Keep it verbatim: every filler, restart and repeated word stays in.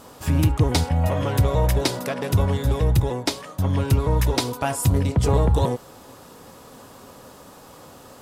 Fico, I'm a loco, got them going loco. I'm a loco, pass me the choco.